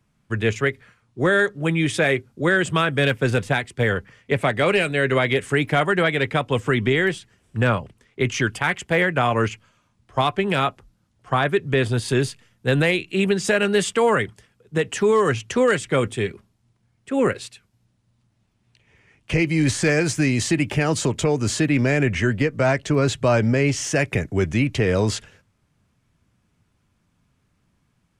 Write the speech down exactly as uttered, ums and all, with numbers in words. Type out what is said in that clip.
district, where when you say, where's my benefit as a taxpayer? If I go down there, do I get free cover? Do I get a couple of free beers? No. It's your taxpayer dollars propping up private businesses. Then they even said in this story that tourists, tourists go to. Tourists. K V U says the city council told the city manager, get back to us by May second with details.